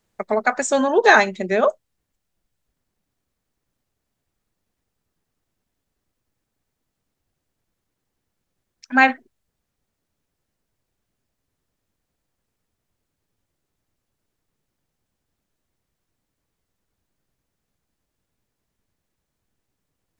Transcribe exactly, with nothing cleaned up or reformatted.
Pra colocar a pessoa no lugar, entendeu? Mas,